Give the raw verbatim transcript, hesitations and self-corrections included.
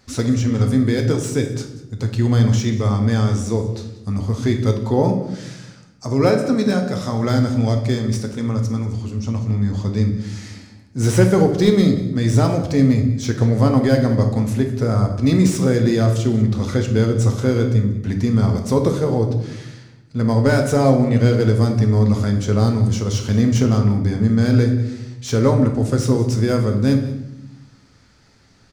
מושגים שמלווים ביתר סט את הקיום האנושי במאה הזאת, הנוכחית עד כה, אבל אולי זה תמיד היה ככה, אולי אנחנו רק מסתכלים על עצמנו וחושבים שאנחנו מיוחדים. זה ספר אופטימי, מיזם אופטימי, שכמובן נוגע גם בקונפליקט הפנים-ישראלי, אף שהוא מתרחש בארץ אחרת עם פליטים מארצות אחרות. למרבה הצער הוא נראה רלוונטי מאוד לחיים שלנו ושל השכנים שלנו בימים אלה. שלום לפרופסור צביה ולדן.